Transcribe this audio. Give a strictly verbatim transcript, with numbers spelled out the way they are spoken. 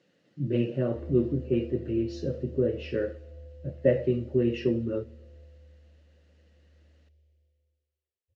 may help lubricate the base of the glacier, affecting glacial melt.